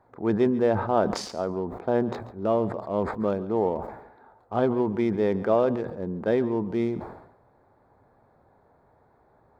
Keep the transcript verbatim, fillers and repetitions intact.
Within their hearts I will plant love of my law. I will be their God, and they will be